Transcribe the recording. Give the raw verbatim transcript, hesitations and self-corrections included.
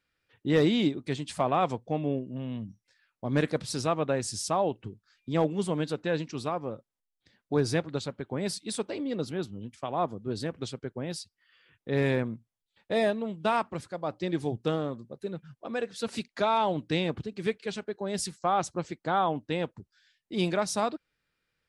E aí, o que a gente falava, como um, o América precisava dar esse salto, em alguns momentos até a gente usava o exemplo da Chapecoense, isso até em Minas mesmo, a gente falava do exemplo da Chapecoense, é, é, não dá para ficar batendo e voltando, batendo. O América precisa ficar um tempo, tem que ver o que a Chapecoense faz para ficar um tempo. E engraçado,